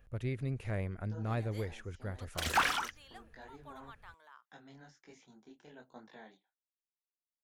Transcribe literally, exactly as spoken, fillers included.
But evening came and Todavía neither wish was deseo gratified. Porque Harry போட Ron, மாட்டாங்களா? a menos que se indique lo contrario.